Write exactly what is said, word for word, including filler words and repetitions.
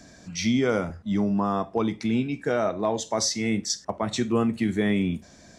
dia em uma policlínica. Lá os pacientes, a partir do ano que vem,